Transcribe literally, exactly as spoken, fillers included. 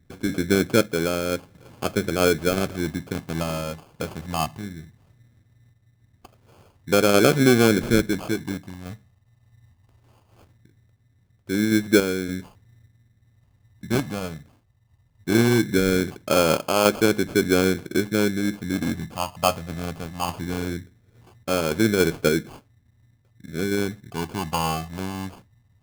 This is just a, I think another job to do something, uh, that's just my opinion. But, uh, let's move on to championship this, you know. These guys, good guys, good guys, uh, our championship guys, it's no news to me to even talk about the Vanessa Mafia guys. Uh, they know the stakes. Yeah, go to a bar, move.